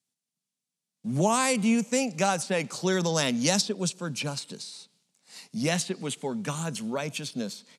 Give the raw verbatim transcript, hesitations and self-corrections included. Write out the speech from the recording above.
Why do you think God said, clear the land? Yes, it was for justice. Yes, it was for God's righteousness,